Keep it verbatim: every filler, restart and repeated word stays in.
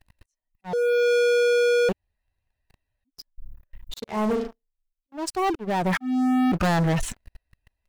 She added, "You must all be rather Brandreth."